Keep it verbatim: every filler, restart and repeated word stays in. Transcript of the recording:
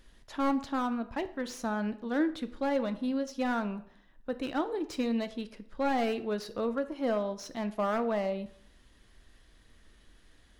Tom Tom the piper's son learned to play when he was young, but the only tune that he could play was Over the Hills and Far Away.